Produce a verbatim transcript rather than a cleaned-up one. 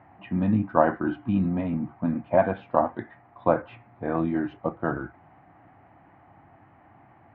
to many drivers being maimed when catastrophic clutch failures occurred.